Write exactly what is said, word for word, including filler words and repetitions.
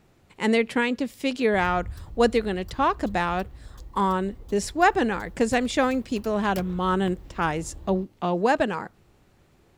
And they're trying to figure out what they're going to talk about on this webinar, because I'm showing people how to monetize a, a webinar.